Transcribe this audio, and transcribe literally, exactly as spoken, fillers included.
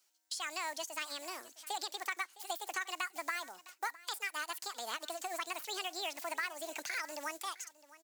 shall know just as I am known. See, again, people talk about, they think they're talking about the Bible. Well, it's not that. That can't be that, because it was like another three hundred years before the Bible was even compiled into one text.